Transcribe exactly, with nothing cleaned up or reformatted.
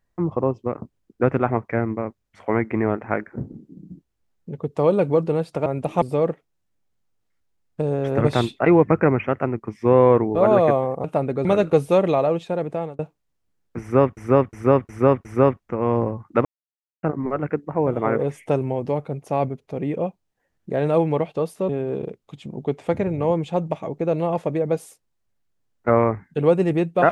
عم خلاص بقى. دلوقتي اللحمة بكام بقى؟ سبعمية جنيه ولا حاجة؟ أنا كنت اقول لك برضه إن انا اشتغل عند حزار. أه اشتغلت عند، بس. أيوة فاكرة ما اشتغلت عند الجزار وقال لك اه انت عند الجزار، مدى الجزار اللي على اول الشارع بتاعنا ده. بالظبط بالظبط بالظبط بالظبط بالظبط اه ده بقى لما قال لك اذبحه ولا اه يا معرفتش؟ اسطى الموضوع كان صعب بطريقه. يعني انا اول ما رحت اصلا آه، كنت كنت فاكر ان هو مش هذبح او كده، ان انا اقف ابيع بس. اه. الواد اللي لا، بيذبح